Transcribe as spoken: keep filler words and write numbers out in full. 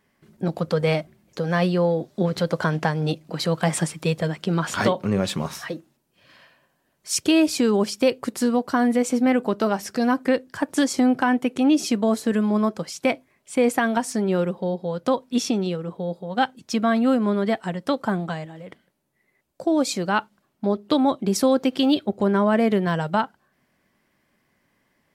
のことで、えっと、内容をちょっと簡単にご紹介させていただきますと、はい、お願いします。はい。死刑囚をして苦痛を感じ締めることが少なく、かつ瞬間的に死亡するものとして、青酸ガスによる方法と医師による方法が一番良いものであると考えられる。後種が最も理想的に行われるならば、